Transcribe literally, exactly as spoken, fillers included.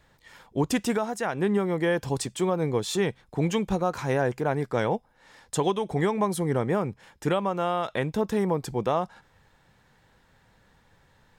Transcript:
오티티가 하지 않는 영역에 더 집중하는 것이 공중파가 가야 할 길 아닐까요? 적어도 공영방송이라면 드라마나 엔터테인먼트보다